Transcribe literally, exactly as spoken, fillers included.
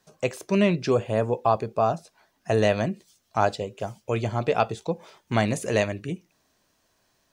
exponent जो है वो आपके पास एलेवन आ जाएगा और यहाँ पे आप इसको माइनस एलेवन भी